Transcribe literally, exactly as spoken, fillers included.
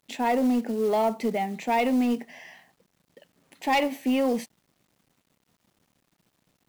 Try to make love to them. Try to make, try to feel